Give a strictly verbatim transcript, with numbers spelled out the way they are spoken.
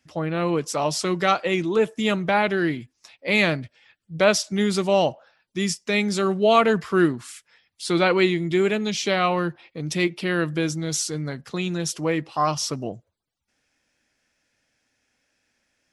point oh. It's also got a lithium battery. And best news of all, these things are waterproof. So that way you can do it in the shower and take care of business in the cleanest way possible.